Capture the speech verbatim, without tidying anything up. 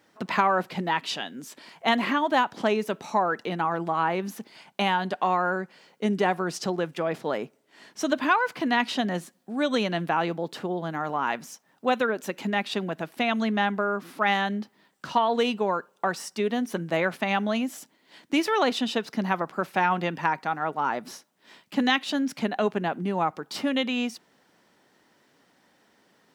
the power of connections and how that plays a part in our lives and our endeavors to live joyfully. So the power of connection is really an invaluable tool in our lives, whether it's a connection with a family member, friend, colleague, or our students and their families. These relationships can have a profound impact on our lives. Connections can open up new opportunities,